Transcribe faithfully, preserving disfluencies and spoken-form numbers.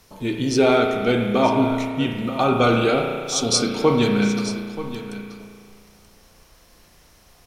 et Isaac ben Baruch ibn Albalia sont ses premiers maîtres.